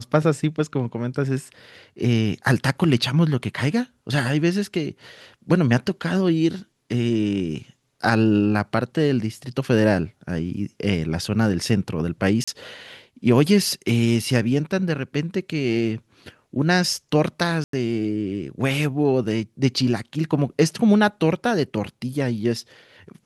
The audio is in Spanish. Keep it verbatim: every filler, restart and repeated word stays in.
pasa así, pues como comentas, es eh, al taco le echamos lo que caiga. O sea, hay veces que, bueno, me ha tocado ir eh, a la parte del Distrito Federal, ahí eh, la zona del centro del país, y oyes, eh, se avientan de repente que unas tortas de huevo, de, de chilaquil, como, es como una torta de tortilla y es